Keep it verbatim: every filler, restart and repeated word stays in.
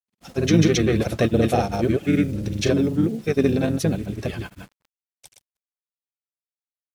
Ad aggiungerci il fratello del Fabio, il giallo-blu e della nazionale italiana.